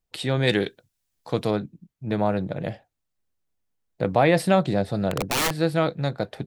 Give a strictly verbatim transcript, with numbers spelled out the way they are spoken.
清めることでもあるんだよね。だからバイアスなわけじゃん、そんなの。バイアスな、なんかと